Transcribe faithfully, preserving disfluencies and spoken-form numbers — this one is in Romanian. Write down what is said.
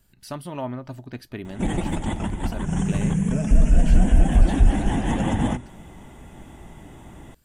Samsung la un moment dat a făcut experiment și face aplicare pe play.